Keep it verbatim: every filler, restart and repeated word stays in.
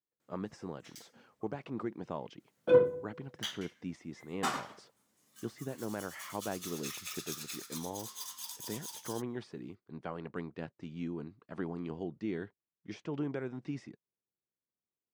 On Myths and Legends, we're back in Greek mythology, wrapping up the story of Theseus and the Andalites. You'll see that no matter how bad your relationship is with your in-laws, if they aren't storming your city and vowing to bring death to you and everyone you hold dear, you're still doing better than Theseus.